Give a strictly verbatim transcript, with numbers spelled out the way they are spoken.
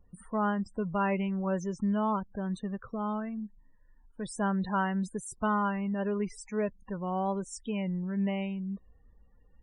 front the biting was as naught unto the clawing, for sometimes the spine, utterly stripped of all the skin, remained.